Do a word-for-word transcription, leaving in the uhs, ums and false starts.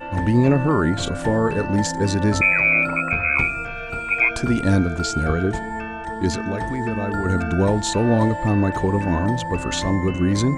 being in a hurry, so far at least as it is to the end of this narrative. Is it likely that I would have dwelled so long upon my coat of arms, but for some good reason?